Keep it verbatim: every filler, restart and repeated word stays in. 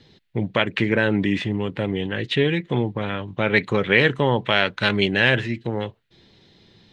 Un parque grandísimo también. Hay chévere como para recorrer, como para caminar, sí, como